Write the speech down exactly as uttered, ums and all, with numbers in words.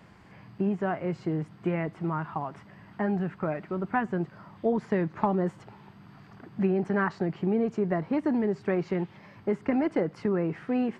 These are issues dear to my heart. End of quote. Well, the president also promised the international community that his administration is committed to a free,